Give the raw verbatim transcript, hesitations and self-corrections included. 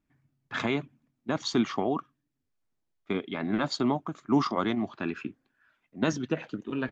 تخيل نفس الشعور في يعني نفس الموقف له شعورين مختلفين. الناس بتحكي بتقول لك